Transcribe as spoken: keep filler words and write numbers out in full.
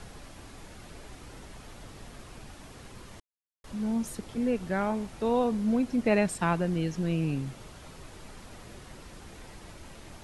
Nossa, que legal. Tô muito interessada mesmo em